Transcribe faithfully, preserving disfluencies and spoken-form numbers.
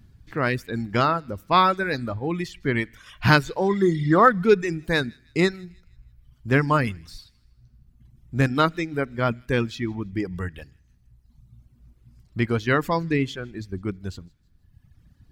Christ and God, the Father and the Holy Spirit has only your good intent in their minds, then nothing that God tells you would be a burden. Because your foundation is the goodness of God.